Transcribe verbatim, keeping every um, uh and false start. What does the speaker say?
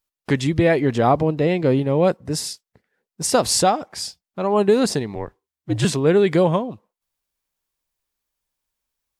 Could you be at your job one day and go, you know what, this this stuff sucks. I don't want to do this anymore. But just literally go home.